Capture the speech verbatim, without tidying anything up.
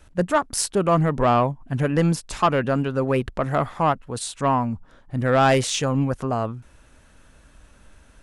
The drops stood on her brow, and her limbs tottered under the weight, but her heart was strong, and her eyes shone with love.